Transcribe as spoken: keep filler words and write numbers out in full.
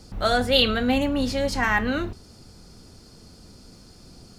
เออสิมันไม่ได้มีชื่อฉัน